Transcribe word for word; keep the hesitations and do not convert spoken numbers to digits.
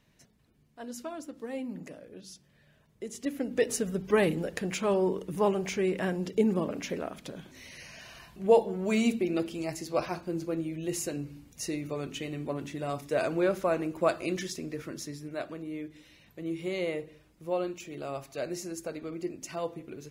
And as far as the brain goes, it's different bits of the brain that control voluntary and involuntary laughter. What we've been looking at is what happens when you listen to voluntary and involuntary laughter, and we are finding quite interesting differences in that when you when you hear voluntary laughter, and this is a study where we didn't tell people it was a